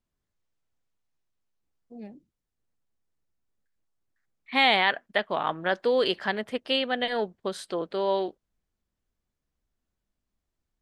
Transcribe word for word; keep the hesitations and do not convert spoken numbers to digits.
হুম। হ্যাঁ, আর দেখো আমরা তো এখানে থেকেই মানে অভ্যস্ত তো।